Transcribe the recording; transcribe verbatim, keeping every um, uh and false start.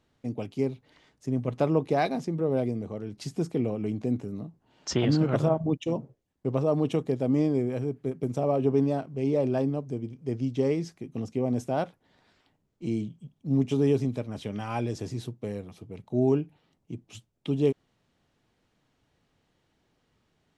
en cualquier, sin importar lo que hagan, siempre va a haber alguien mejor. El chiste es que lo, lo intentes, ¿no? Sí, A mí eso me es pasaba verdad. mucho, me pasaba mucho que también eh, hace- pe- pensaba, yo venía, veía el lineup de, vi- de D Js que, con los que iban a estar y muchos de ellos internacionales, así súper, súper cool. Y pues tú llegas